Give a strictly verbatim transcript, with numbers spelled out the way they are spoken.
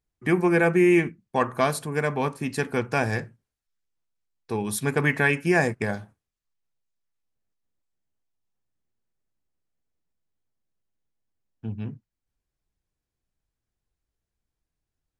Tube वगैरह भी podcast वगैरह बहुत फीचर करता है। तो उसमें कभी ट्राई किया है क्या? हम्म।